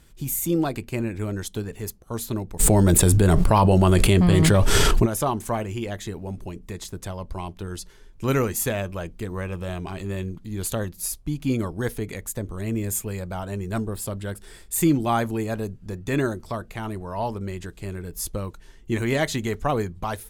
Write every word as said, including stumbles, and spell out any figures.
He seemed like a candidate who understood that his personal performance has been a problem on the campaign mm. trail. When I saw him Friday, he actually at one point ditched the teleprompters, literally said, like, get rid of them, I, and then you know, started speaking or riffing extemporaneously about any number of subjects, seemed lively at a, the dinner in Clark County where all the major candidates spoke. You know, he actually gave probably by